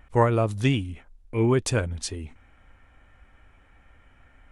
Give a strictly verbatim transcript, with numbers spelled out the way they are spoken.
For I love thee, O eternity.